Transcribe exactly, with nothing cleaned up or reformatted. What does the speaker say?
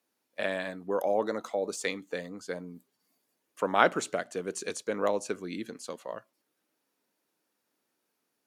and we're all going to call the same things. And from my perspective, it's it's been relatively even so far.